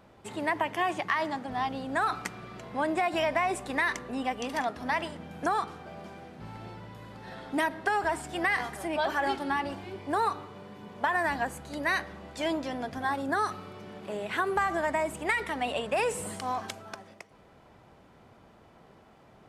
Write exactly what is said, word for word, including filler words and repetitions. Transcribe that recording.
好きな高橋愛の隣のもんじゃ揚げが大好きな新垣梨沙の隣の納豆が好きなくすみこはるの隣のバナナが好きなじゅんじゅんの隣の、えー、ハンバーグが大好きな亀井絵里です。